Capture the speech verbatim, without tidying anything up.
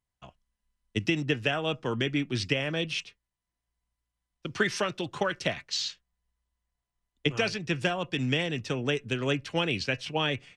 It didn't develop, or maybe it was damaged. The prefrontal cortex. It right. doesn't develop in men until late, their late twenties. That's why